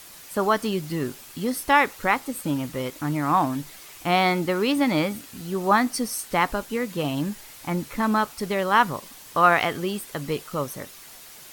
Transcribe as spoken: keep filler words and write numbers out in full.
So what do you do? You start practicing a bit on your own. And the reason is you want to step up your game and come up to their level, or at least a bit closer.